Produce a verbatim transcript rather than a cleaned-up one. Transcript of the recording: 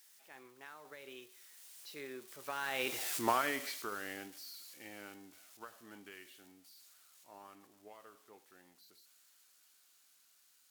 I'm now ready to provide my experience and recommendations on water filtering systems.